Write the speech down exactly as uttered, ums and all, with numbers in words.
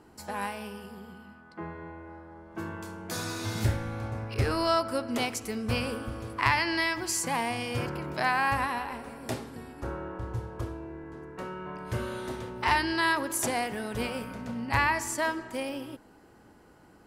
You woke up next to me, I never said goodbye, and now it's settled in as something